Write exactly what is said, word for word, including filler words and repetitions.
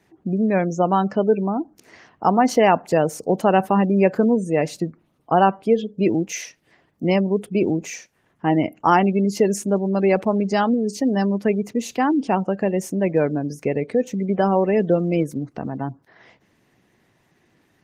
Bilmiyorum zaman kalır mı ama şey yapacağız, o tarafa, hani, yakınız ya, işte, Arapgir bir uç, Nemrut bir uç. Hani, aynı gün içerisinde bunları yapamayacağımız için Nemrut'a gitmişken Kahtakalesi'ni de görmemiz gerekiyor. Çünkü bir daha oraya dönmeyiz muhtemelen.